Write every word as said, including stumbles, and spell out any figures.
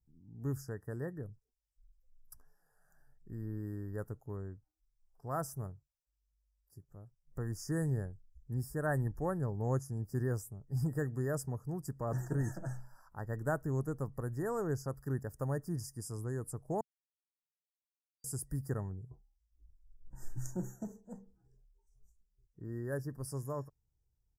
бывшая коллега. И я такой, классно, типа, оповещение, ни хера не понял, но очень интересно. И как бы я смахнул, типа, открыть. А когда ты вот это проделываешь, открыть, автоматически создается комната со спикером в ней. И я, типа, создал